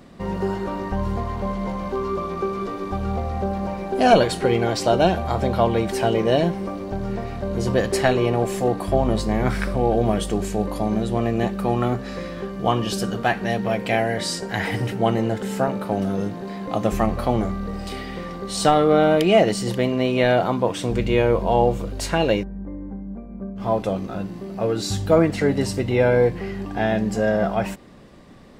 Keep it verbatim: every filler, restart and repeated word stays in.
Yeah, that looks pretty nice like that. I think I'll leave tally there. There's a bit of tally in all four corners now, or almost all four corners. One in that corner, one just at the back there by Garrus, and one in the front corner, the other front corner. So uh, yeah, this has been the uh, unboxing video of Tally. Hold on, I, I was going through this video and uh, I